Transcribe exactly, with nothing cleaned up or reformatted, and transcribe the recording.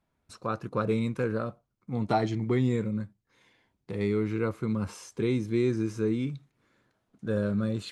Às quatro e quarenta já vontade no banheiro, né? Daí hoje eu já fui umas três vezes aí, é, mas